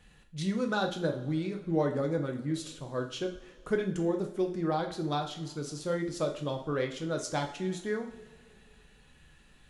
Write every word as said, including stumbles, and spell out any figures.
Do you imagine that we, who are young and unused to hardship, could endure the filthy rags and lashings necessary to such an operation as statues do?